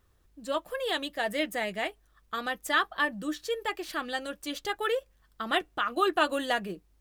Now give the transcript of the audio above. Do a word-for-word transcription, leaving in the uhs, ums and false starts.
যখনই আমি কাজের জায়গায় আমার চাপ আর দুশ্চিন্তাকে সামলানোর চেষ্টা করি, আমার পাগল পাগল লাগে!